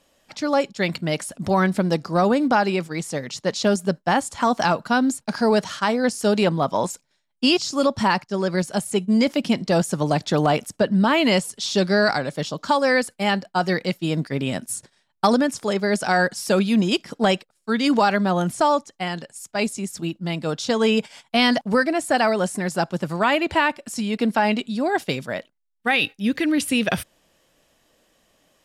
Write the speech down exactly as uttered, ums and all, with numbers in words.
Electrolyte drink mix born from the growing body of research that shows the best health outcomes occur with higher sodium levels. Each little pack delivers a significant dose of electrolytes, but minus sugar, artificial colors, and other iffy ingredients. Element's flavors are so unique, like fruity watermelon salt and spicy sweet mango chili. And we're going to set our listeners up with a variety pack so you can find your favorite. Right. You can receive a